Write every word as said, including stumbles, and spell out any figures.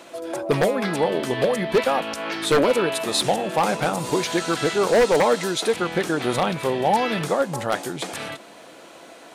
The more you roll, the more you pick up. So whether it's the small five pound push sticker picker or the larger sticker picker designed for lawn and garden tractors,